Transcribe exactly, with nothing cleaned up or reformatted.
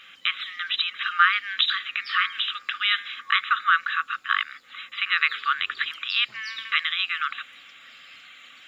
Essen im Stehen vermeiden, stressige Zeiten strukturieren, einfach mal im Körper bleiben. Finger weg von extremen Diäten, keine Regeln und...